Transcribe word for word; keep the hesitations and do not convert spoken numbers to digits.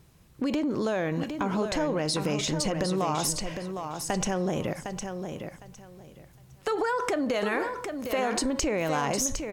We didn't learn we didn't our hotel learn reservations, our hotel had, been reservations had been lost until later. Until later. The welcome dinner, the welcome dinner failed to materialize. Failed to materialize.